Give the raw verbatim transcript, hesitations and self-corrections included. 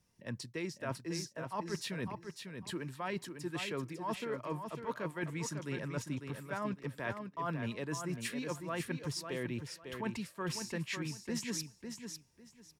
And today's stuff is an opportunity, opportunity to invite to, to the show the author of a book I've read recently and left a profound impact on me. It is The Tree of Life and Prosperity, twenty-first Century Business.